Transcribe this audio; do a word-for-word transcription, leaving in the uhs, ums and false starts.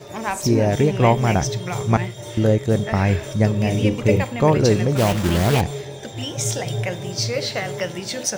เซียเรียกร้องมาหนักมันเลยเกินไปยังไงยูเครนก็เลยไม่ยอมอยู่แล้วแหละ